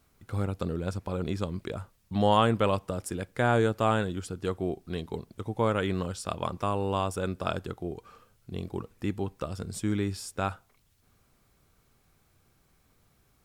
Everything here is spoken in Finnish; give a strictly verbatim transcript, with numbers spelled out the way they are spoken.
koirat on yleensä paljon isompia. Mua aina pelottaa, että sille käy jotain, just että joku, niin kun, joku koira innoissaan vaan tallaa sen, tai että joku niin kun, tiputtaa sen sylistä.